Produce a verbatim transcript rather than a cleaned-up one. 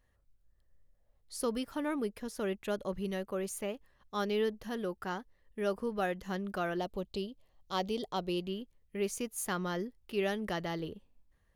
ছবিখনৰ মুখ্য চৰিত্ৰত অভিনয় কৰিছে অনিৰুদ্ধ লোকা, ৰঘুবৰ্ধন গৰলাপতি, আদিল আবেদী, ঋষিত সামাল, কিৰণ গাদালে।